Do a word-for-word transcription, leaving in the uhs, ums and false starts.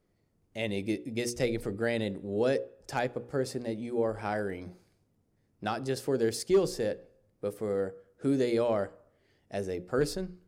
and it gets taken for granted what type of person that you are hiring, not just for their skill set, but for who they are as a person